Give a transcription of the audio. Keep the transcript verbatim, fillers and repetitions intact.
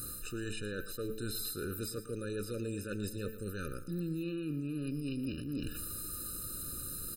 Czuję się jak sołtys wysoko najedzony i za nic nie odpowiada. Nie, nie, nie, nie, nie.